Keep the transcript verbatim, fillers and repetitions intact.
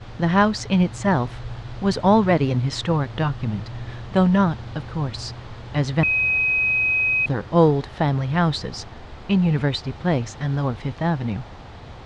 The house in itself was already an historic document, though not, of course, as other old family houses in University Place and Lower Fifth Avenue.